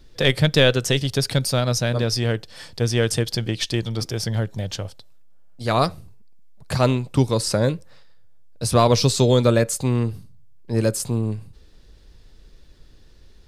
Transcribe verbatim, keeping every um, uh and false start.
Der könnte ja tatsächlich, das könnte so einer sein, der sich halt, der sich halt selbst im Weg steht und das deswegen halt nicht schafft. Ja, kann durchaus sein. Es war aber schon so in der letzten, in den letzten